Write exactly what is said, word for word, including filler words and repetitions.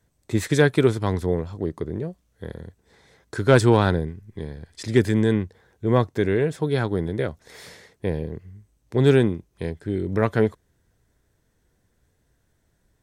디스크 잡기로서 방송을 하고 있거든요. 예, 그가 좋아하는 예, 즐겨 듣는 음악들을 소개하고 있는데요. 예, 오늘은 예, 그 무라카미